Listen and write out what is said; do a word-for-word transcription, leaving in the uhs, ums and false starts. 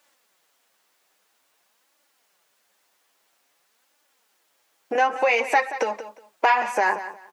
No fue exacto. Pasa.